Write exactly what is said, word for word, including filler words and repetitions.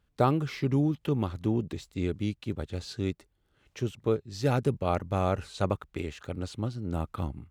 تنگ شیڈول تہٕ محدود دستیٲبی کہ وجہہ سۭتۍ چھس بہٕ زیادٕ بار بار سبق پیش کرنس منز ناکام۔